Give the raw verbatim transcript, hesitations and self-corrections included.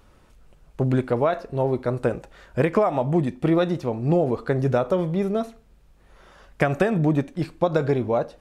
публиковать новый контент. Реклама будет приводить вам новых кандидатов в бизнес. Контент будет их подогревать.